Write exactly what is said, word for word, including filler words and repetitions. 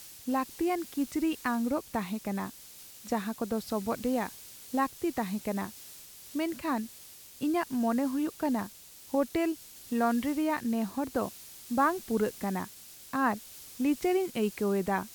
ᱞᱟᱹᱠᱛᱤᱭᱟᱱ ᱠᱤᱪᱨᱤᱡ ᱟᱸᱜᱨᱚᱯ ᱛᱟᱦᱮᱸ ᱠᱟᱱᱟ ᱡᱟᱦᱟᱸ ᱠᱚᱫᱚ ᱥᱚᱵᱚᱫ ᱨᱮᱭᱟᱜ ᱞᱟᱹᱠᱛᱤ ᱛᱟᱦᱮᱸ ᱠᱟᱱᱟ, ᱢᱮᱱᱠᱷᱟᱱ ᱤᱧᱟᱹᱜ ᱢᱚᱱᱮ ᱦᱩᱭᱩᱜ ᱠᱟᱱᱟ ᱦᱳᱴᱮᱞ ᱞᱚᱱᱰᱨᱤ ᱨᱮᱭᱟᱜ ᱱᱮᱦᱚᱨ ᱫᱚ ᱵᱟᱝ ᱯᱩᱨᱟᱹᱜ ᱠᱟᱱᱟ ᱟᱨ ᱞᱤᱪᱟᱹᱲᱤᱧ ᱟᱹᱭᱠᱟᱹᱣ ᱮᱫᱟ ᱾